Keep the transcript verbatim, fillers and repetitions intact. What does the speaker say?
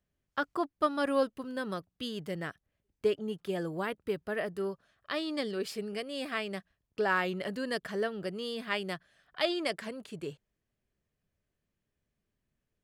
ꯑꯀꯨꯞꯄ ꯃꯔꯣꯜ ꯄꯨꯝꯅꯃꯛ ꯄꯤꯗꯅ ꯇꯦꯛꯅꯤꯀꯦꯜ ꯋꯥꯏꯠ ꯄꯦꯄꯔ ꯑꯗꯨ ꯑꯩꯅ ꯂꯣꯏꯁꯤꯟꯒꯅꯤ ꯍꯥꯏꯅ ꯀ꯭ꯂꯥꯏꯦꯟꯠ ꯑꯗꯨꯅ ꯈꯜꯂꯝꯒꯅꯤ ꯍꯥꯏꯅ ꯑꯩꯅ ꯈꯟꯈꯤꯗꯦ꯫